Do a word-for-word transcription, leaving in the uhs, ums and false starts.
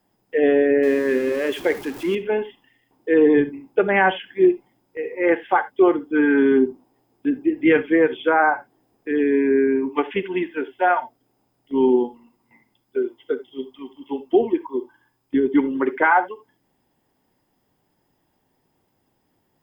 uh, as expectativas. Uh, também acho que é esse factor de, de, de haver já uh, uma fidelização do, de, portanto, do, do, do público, de, de um mercado,